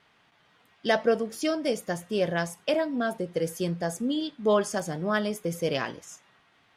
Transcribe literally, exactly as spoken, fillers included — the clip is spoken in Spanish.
La producción de estas tierras eran más de trescientas mil bolsas anuales de cereales.